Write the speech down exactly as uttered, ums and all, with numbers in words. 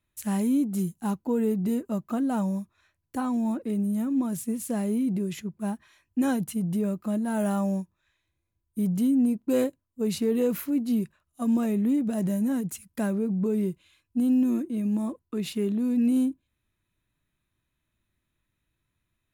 Saheed Akorede, ọ̀kan láwọn táwọn ènìyàn mọ̀ sí Saheed Òṣùpá náà ti di ọ̀kan lára wọn. Ìdí ni pé òṣèré fújì ọmọ ìlú Ìbàdàn náà ti kàwé gboyè nínú ìmọ̀ òṣèlú ní